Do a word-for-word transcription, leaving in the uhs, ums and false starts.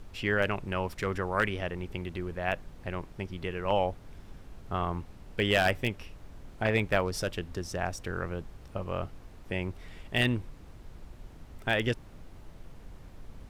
year. I don't know if Joe Girardi had anything to do with that. I don't think he did at all. Um, but yeah, I think I think that was such a disaster of a of a thing. And I guess